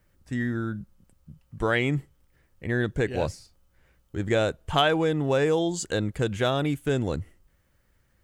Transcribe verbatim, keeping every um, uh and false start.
to your brain, and you're going to pick yes. one. We've got Tywin Wales and Kajani Finland.